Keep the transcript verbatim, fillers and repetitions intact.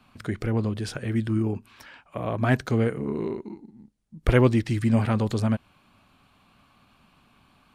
majetkových prevodov, kde sa evidujú majetkové prevody tých vinohradov, to znamená